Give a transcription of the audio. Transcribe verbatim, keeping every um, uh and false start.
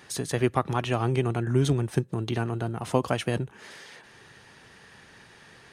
sehr, sehr viel pragmatischer rangehen und dann Lösungen finden und die dann und dann erfolgreich werden.